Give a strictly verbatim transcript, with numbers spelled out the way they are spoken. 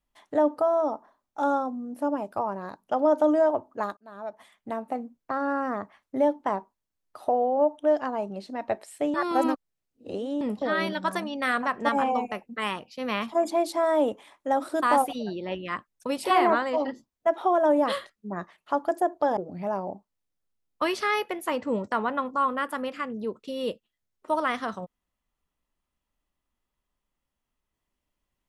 แล้วก็ เอ่อ สมัยก่อนอะ เราว่าต้องเลือกแบบรักนะ แบบน้ำ Fanta เลือกแบบโค้ก เลือกอะไรอย่างงี้ ใช่ไหม เป๊ปซี่ อืม อืม ใช่ แล้วก็จะมีน้ำแบบน้ำอัดลมแปลก ๆ ใช่ไหม? ใช่ ๆ ๆ แล้วคือตาสี ตอน อะไรอย่างเงี้ย อุ๊ย ใชแก่ แล้วพอ มากเลย ช แล้วพอเราอยากกินน่ะ เขาก็จะเปิดถุงให้เรา โอ๊ย ใช่ เป็นใส่ถุง แต่ว่าน้องตองน่าจะไม่ทันยุคที่พวกร้านขายของ